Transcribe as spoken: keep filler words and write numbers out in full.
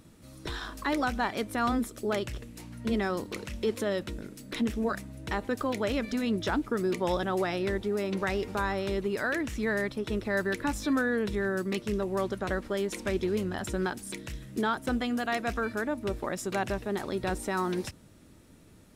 I love that. It sounds like, you know, it's a kind of more ethical way of doing junk removal in a way. You're doing right by the earth. You're taking care of your customers. You're making the world a better place by doing this. And that's not something that I've ever heard of before. So that definitely does sound